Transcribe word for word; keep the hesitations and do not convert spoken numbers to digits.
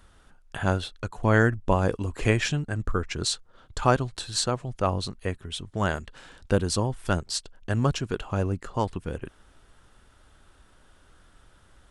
has acquired by location and purchase title to several thousand acres of land that is all fenced and much of it highly cultivated.